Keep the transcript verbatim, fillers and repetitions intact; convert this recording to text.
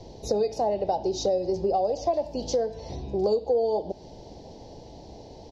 So excited about these shows is we always try to feature local